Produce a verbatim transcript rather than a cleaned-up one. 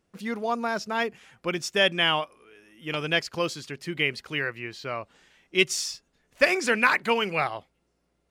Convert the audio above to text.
if you'd won last night, but instead now, you know, the next closest are two games clear of you. So it's things are not going well.